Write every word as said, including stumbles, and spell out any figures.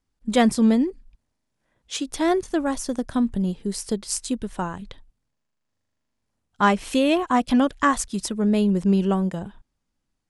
Gentlemen," she turned to the rest of the company, who stood stupefied, "I fear I cannot ask you to remain with me longer.